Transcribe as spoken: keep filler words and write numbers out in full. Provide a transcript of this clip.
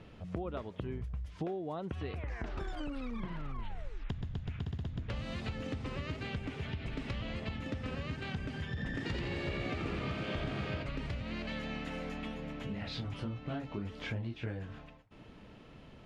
four two two, four one six. National Silk Black with Trendy Trev.